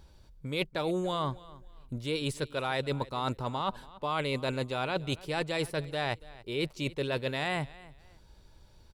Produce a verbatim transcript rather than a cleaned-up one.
में टऊ आं जे इस कराए दे मकानै थमां प्हाड़ें दा नजारा दिक्खेआ जाई सकदा ऐ। एह् चित्त लग्गना ऐ!